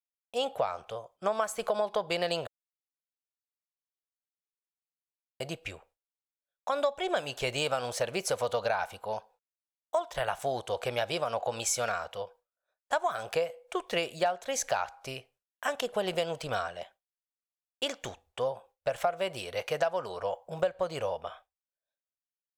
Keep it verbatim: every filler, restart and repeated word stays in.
in quanto non mastico molto bene l'inglese. E di più, quando prima mi chiedevano un servizio fotografico, oltre alla foto che mi avevano commissionato, davo anche tutti gli altri scatti, anche quelli venuti male. Il tutto per far vedere che davo loro un bel po' di roba.